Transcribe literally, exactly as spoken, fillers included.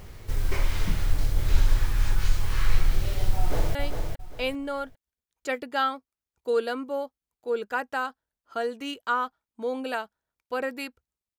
Ennore, Chittagong, Colombo, Kolkata, हल्दिआ, Mongla, Pardeep